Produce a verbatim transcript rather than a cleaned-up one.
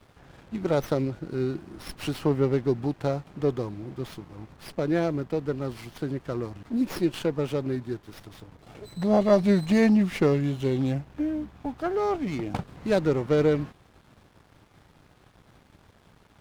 I wracam z przysłowiowego buta do domu, do suwał. Wspaniała metoda na zrzucenie kalorii. Nic nie trzeba, żadnej diety stosować. Dwa razy w dzień i wsio jedzenie. Po kalorii. Jadę rowerem.